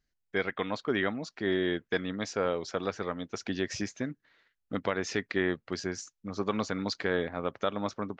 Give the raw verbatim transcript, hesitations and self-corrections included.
te reconozco, digamos, que te animes a usar las herramientas que ya existen. Me parece que pues es, nosotros nos tenemos que adaptar lo más pronto